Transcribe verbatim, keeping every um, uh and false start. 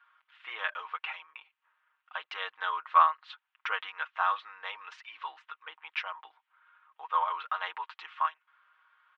Fear overcame me. I dared no advance, dreading a thousand nameless evils that made me tremble, although I was unable to define.